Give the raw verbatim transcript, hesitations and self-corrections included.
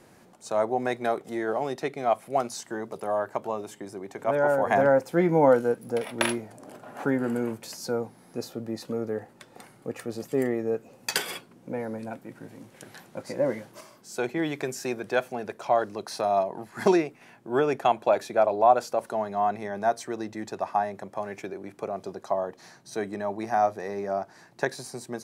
So I will make note, you're only taking off one screw, but there are a couple other screws that we took off there beforehand. Are, there are three more that, that we pre-removed, so this would be smoother, which was a theory that may or may not be proving true. Okay, there we go. So here you can see that definitely the card looks uh, really, really complex. You got a lot of stuff going on here, and that's really due to the high-end componentry that we've put onto the card. So, you know, we have a uh, Texas Instruments